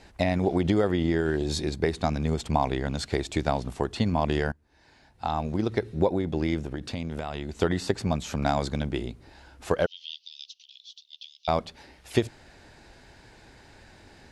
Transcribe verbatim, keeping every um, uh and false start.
And what we do every year is, is based on the newest model year, in this case two thousand fourteen model year. Um, we look at what we believe the retained value thirty-six months from now is going to be for every vehicle that's produced. We do about fifty